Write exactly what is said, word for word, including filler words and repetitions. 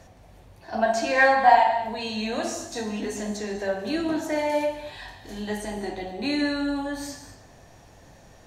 a material that we use to listen to the music, listen to the news,